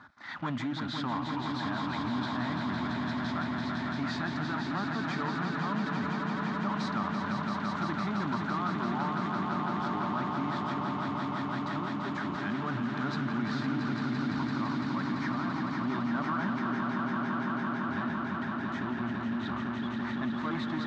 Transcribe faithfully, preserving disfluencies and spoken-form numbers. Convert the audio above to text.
When Jesus saw what was happening, he was angry with his disciples. He said to them, "Let the children come to me. Don't stop them, for the kingdom of God belongs to those who are like these children. I tell you the truth, anyone who doesn't receive the kingdom of God like a child will never enter it." Then he took the children in his arms and placed his